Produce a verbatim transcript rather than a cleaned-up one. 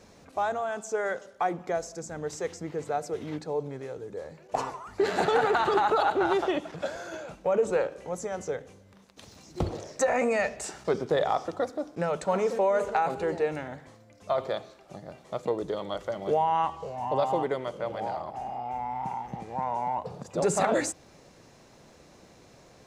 Final answer, I guess December sixth because that's what you told me the other day. What is it? What's the answer? Dang it! Wait, the day after Christmas? No, twenty-fourth after, after dinner. Okay, okay. That's what we do in my family. Wah, wah, well, that's what we do in my family wah, now. Wah, wah. December